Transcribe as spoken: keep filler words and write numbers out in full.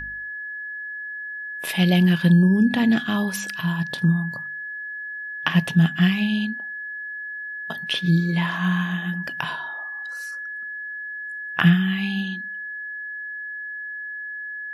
Verlängere nun deine Ausatmung. Atme ein und lang aus. Ein